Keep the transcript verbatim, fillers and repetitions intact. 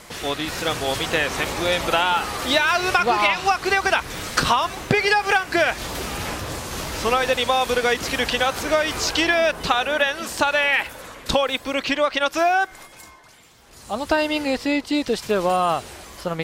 ボディスラムを見て旋風演武だ。いやー、うまく幻惑でよけた。完璧だブランク。その間にマーブルがいちキル、キナツがいちキル、タル連鎖でトリプルキルはキナツ。あのタイミング エスエイチイー としてはその